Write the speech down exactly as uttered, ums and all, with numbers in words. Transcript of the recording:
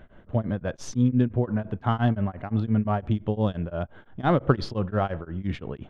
appointment that seemed important at the time, and like I'm zooming by people, and uh, you know, I'm a pretty slow driver usually,